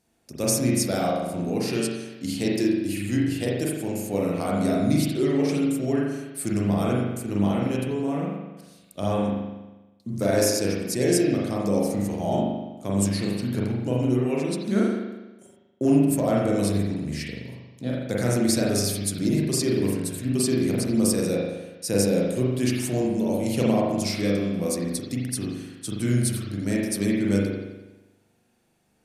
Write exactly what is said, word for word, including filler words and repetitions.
Das sind die zwei Arten von Washes. Ich hätte, ich, würd, ich hätte von vor einem halben Jahr nicht Ölwashes empfohlen für normale, für normale Miniaturmaler, ähm, weil sie sehr speziell sind. Man kann da auch viel verhauen, kann man sich schon viel kaputt machen mit Ölwashes. Ja. Und vor allem, wenn man sie nicht gut mischt. Ja. Da kann es nämlich sein, dass es viel zu wenig passiert oder viel zu viel passiert. Ich habe es immer sehr, sehr, sehr, sehr kryptisch gefunden. Auch ich habe ab und zu schwer, dann war es irgendwie zu dick, zu, zu dünn, zu viel Pigmente, zu wenig Pigmente.